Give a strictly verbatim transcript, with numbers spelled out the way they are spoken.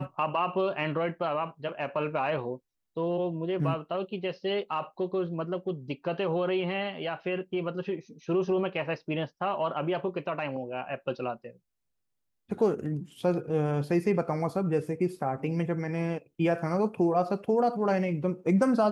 अब आप एंड्रॉयड पर, अब आप जब एप्पल पे आए हो, तो मुझे हम्म। बात बताओ कि जैसे आपको कुछ मतलब कुछ दिक्कतें हो रही हैं, या फिर कि मतलब शुरू शुरू में कैसा एक्सपीरियंस था, और अभी आपको कितना टाइम हो गया एप्पल चलाते हैं? देखो सर, अ, सही सही बताऊंगा सब। जैसे कि स्टार्टिंग में जब मैंने किया था ना, तो थोड़ा सा थोड़ा थोड़ा है ना, एकदम एकदम ज्यादा